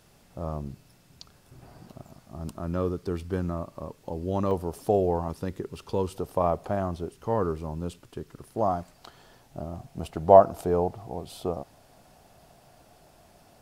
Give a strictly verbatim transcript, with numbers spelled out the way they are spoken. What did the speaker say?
Um, I, I know that there's been a, a, a one over four. I think it was close to five pounds at Carter's on this particular fly. Uh, Mister Bartonfield was uh,